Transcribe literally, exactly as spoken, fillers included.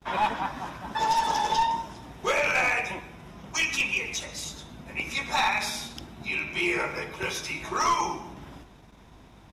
Well, lad, we'll give you a test. And if you pass, you'll be on the Krusty Crew.